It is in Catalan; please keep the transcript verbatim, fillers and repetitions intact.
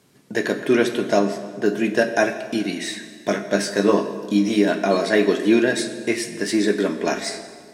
De captures totals de truita arc iris per pescador i dia a les aigües lliures és de sis exemplars.